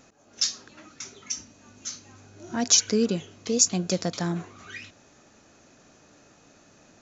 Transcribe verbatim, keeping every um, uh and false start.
а четыре песня где то там